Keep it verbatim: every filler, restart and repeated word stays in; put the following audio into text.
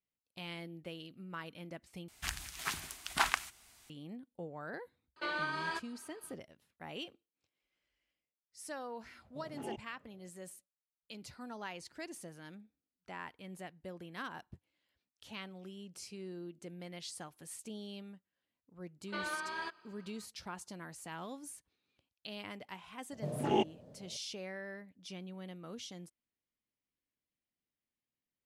and they might end up thinking or being too sensitive, right? So what ends up happening is this internalized criticism that ends up building up can lead to diminished self-esteem, reduced reduced trust in ourselves, and a hesitancy to share genuine emotions.